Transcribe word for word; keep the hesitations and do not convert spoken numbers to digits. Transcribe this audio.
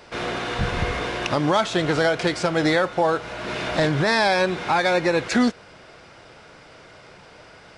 I'm rushing because I got to take somebody to the airport, and then I got to get a tooth